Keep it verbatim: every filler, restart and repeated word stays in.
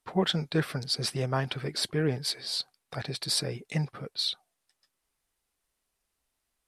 The important difference is the amount of experiences, that is to say, inputs.